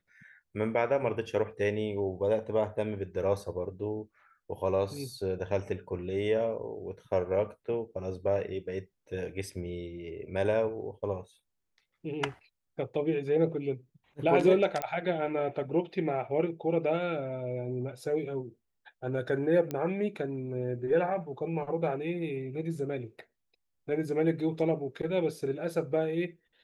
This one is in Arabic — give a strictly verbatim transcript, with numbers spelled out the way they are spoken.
من بعدها ما رضيتش اروح تاني، وبدأت بقى اهتم بالدراسة برضو. مم. وخلاص دخلت الكلية واتخرجت، وخلاص بقى ايه، بقيت جسمي ملا وخلاص. مم. كان طبيعي زينا كلنا. لا، عايز اقول كلنا. لك على حاجه، انا تجربتي مع حوار الكوره ده آه، يعني مأساوي قوي. انا كان ليا ابن عمي كان بيلعب، وكان معروض عليه نادي الزمالك. نادي الزمالك جه وطلبه كده، بس للاسف بقى ايه،